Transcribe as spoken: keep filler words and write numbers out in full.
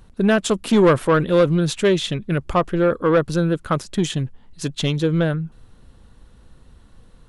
The natural cure for an ill administration in a popular or representative constitution is a change of men.